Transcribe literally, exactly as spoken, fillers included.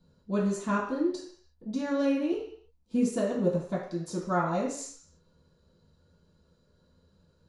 "What has happened, dear lady?" he said with affected surprise.